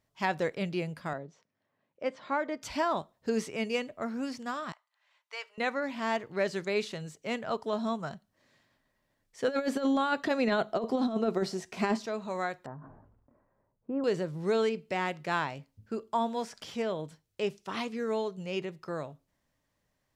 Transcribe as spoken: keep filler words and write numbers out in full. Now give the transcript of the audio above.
have their Indian cards. It's hard to tell who's Indian or who's not. They've never had reservations in Oklahoma. So there was a law coming out, Oklahoma versus Castro Huerta. He was a really bad guy who almost killed a five-year-old Native girl.